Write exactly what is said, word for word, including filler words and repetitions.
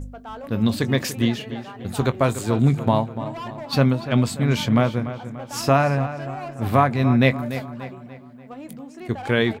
Portanto, não sei como é que se diz, sou capaz de dizê-lo muito mal. Chama, é uma senhora chamada Sarah Wagenknecht, que eu creio